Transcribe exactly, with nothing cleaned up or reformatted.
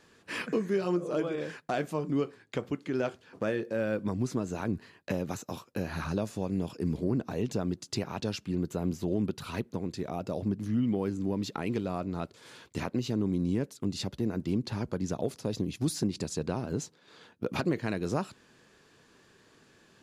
Und wir haben uns oh, ein, einfach nur kaputt gelacht, weil äh, man muss mal sagen, äh, was auch äh, Herr Hallervorden noch im hohen Alter mit Theaterspielen mit seinem Sohn betreibt, noch ein Theater, auch mit Wühlmäusen, wo er mich eingeladen hat. Der hat mich ja nominiert und ich habe den an dem Tag bei dieser Aufzeichnung, ich wusste nicht, dass er da ist, hat mir keiner gesagt.